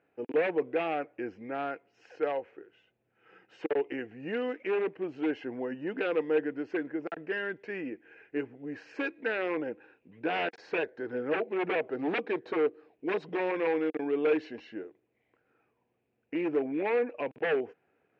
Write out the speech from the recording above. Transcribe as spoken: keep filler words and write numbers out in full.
The love of God is not selfish. So if you're in a position where you got to make a decision, because I guarantee you, if we sit down and dissect it and open it up and look into what's going on in a relationship, either one or both